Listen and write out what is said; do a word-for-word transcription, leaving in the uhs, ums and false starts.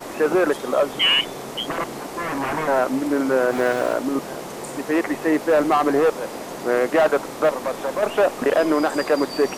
كذلك الأجهزة معناها من من الصفات اللي سايب فيها المعمل هذا قاعدة تتضرر برشا برشا، لأنه نحن كمتساكنين